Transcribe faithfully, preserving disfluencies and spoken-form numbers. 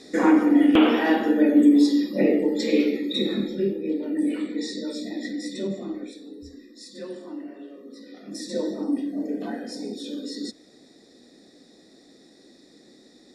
confident we'll have the revenues that it will take to completely eliminate the sales tax and still fund our schools, still fund our roads, and still fund other private state services.